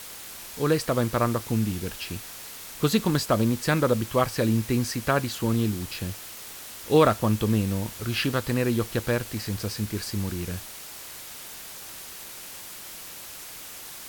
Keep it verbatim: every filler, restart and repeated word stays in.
O lei stava imparando a conviverci, così come stava iniziando ad abituarsi all'intensità di suoni e luce. Ora, quantomeno, riusciva a tenere gli occhi aperti senza sentirsi morire.